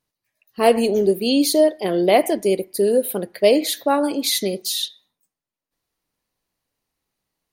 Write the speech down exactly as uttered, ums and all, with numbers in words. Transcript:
Hy wie ûnderwizer en letter direkteur fan de kweekskoalle yn Snits.